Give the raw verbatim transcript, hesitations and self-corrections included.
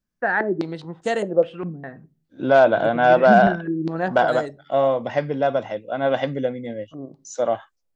عادي، مش مش كاره لبرشلونه يعني. لا لا انا بقى المنافسه بقى, بقى عادي. اه بحب اللعبه الحلوه، انا بحب لامين يامال آه. الصراحه.